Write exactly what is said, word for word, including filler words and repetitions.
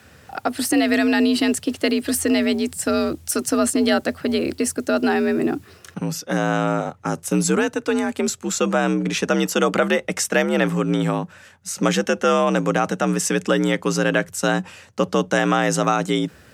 a prostě nevyrovnaný ženský, který prostě nevědí, co, co, co vlastně dělat, tak chodí diskutovat na M M I, no. A cenzurujete to nějakým způsobem, když je tam něco doopravdy extrémně nevhodného? Smažete to nebo dáte tam vysvětlení jako z redakce, toto téma je zavádějí?